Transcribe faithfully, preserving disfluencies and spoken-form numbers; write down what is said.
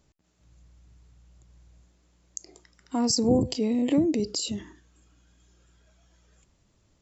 а звуки любите